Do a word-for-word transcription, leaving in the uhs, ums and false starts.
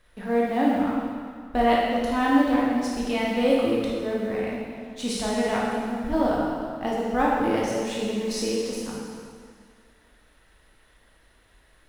She heard no knock, but at the time the darkness began vaguely to grow gray, she started up from her pillow as abruptly as if she had received a sound.